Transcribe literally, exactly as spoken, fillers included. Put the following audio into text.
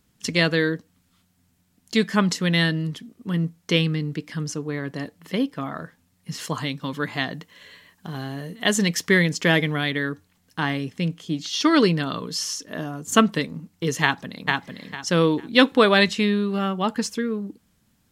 together do come to an end when Daemon becomes aware that Vhagar is flying overhead. Uh, as an experienced dragon rider, I think he surely knows uh, something is happening. happening. happening. So, Yolkboy, why don't you uh, walk us through